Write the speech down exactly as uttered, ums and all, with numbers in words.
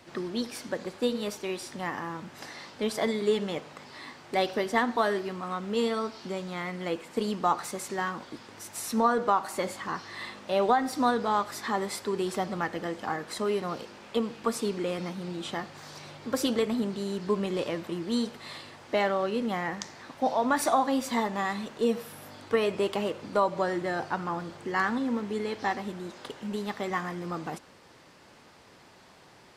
two weeks. But the thing is, there's nga, um, there's a limit. Like, for example, yung mga milk, ganyan, like, three boxes lang. Small boxes, ha. Eh, one small box, halos two days lang tumatagal kay Ark. So, you know, imposible na hindi siya, imposible na hindi bumili every week. Pero, yun nga, kung oh, mas okay sana if pwede kahit double the amount lang yung mabili para hindi, hindi niya kailangan lumabas.